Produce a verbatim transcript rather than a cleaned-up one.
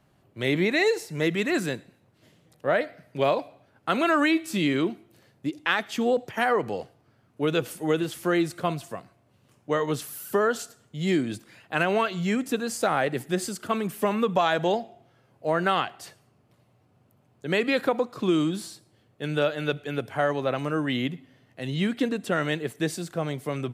Maybe it is, maybe it isn't, right? Well, I'm going to read to you the actual parable where, the, where this phrase comes from, where it was first used. And I want you to decide if this is coming from the Bible or not. There may be a couple clues in the, in the, in the parable that I'm going to read, and you can determine if this is coming from the